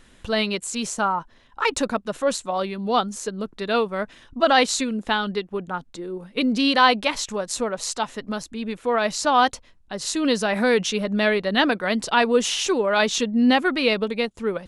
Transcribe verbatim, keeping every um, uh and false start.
playing at seesaw. I took up the first volume once and looked it over, but I soon found it would not do. Indeed, I guessed what sort of stuff it must be before I saw it. As soon as I heard she had married an emigrant, I was sure I should never be able to get through it.